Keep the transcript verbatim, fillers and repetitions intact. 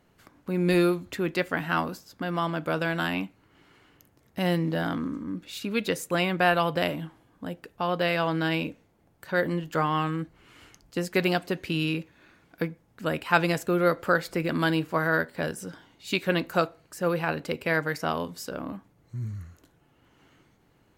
we moved to a different house, my mom, my brother, and I. And um, she would just lay in bed all day, like all day, all night, curtains drawn, just getting up to pee, or like having us go to her purse to get money for her because she couldn't cook, so we had to take care of ourselves. So, mm.